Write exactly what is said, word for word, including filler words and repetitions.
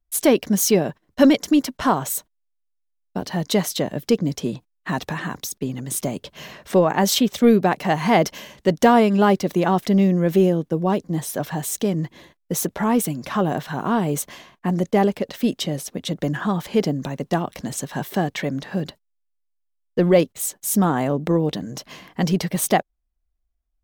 "Steak, monsieur, permit me to pass." But her gesture of dignity had perhaps been a mistake, for as she threw back her head, the dying light of the afternoon revealed the whiteness of her skin, the surprising colour of her eyes, and the delicate features which had been half hidden by the darkness of her fur-trimmed hood. The rake's smile broadened, and he took a step